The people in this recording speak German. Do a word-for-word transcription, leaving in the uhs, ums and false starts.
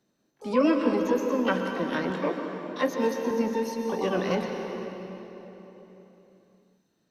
Die junge Polizistin machte den Eindruck, als müsste sie sich vor ihren Eltern